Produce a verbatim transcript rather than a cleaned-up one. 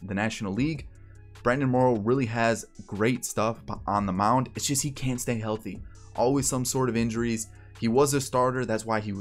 the National League. Brandon Morrow really has great stuff on the mound. It's just he can't stay healthy. Always some sort of injuries. He was a starter. That's why he